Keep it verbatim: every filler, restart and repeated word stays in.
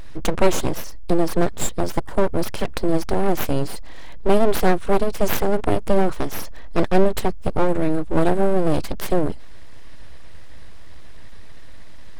Dubricius, inasmuch as the court was kept in his diocese, made himself ready to celebrate the office and undertake the ordering of whatever related to it.